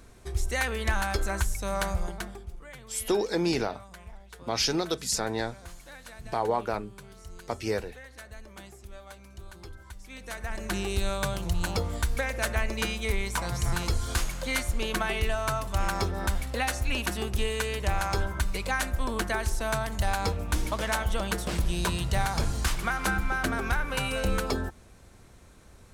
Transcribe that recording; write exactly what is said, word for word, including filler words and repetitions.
Stół Emila, maszyna do pisania, bałagan, papiery. Kiss me, my lover. Let's live together. They can't put us under. We're gonna have joined together. Mama, mama, mama, you.